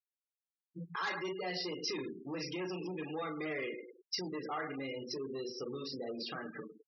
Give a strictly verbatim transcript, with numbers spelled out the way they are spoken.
I did that shit too, which gives him even more merit to this argument and to this solution that he's trying to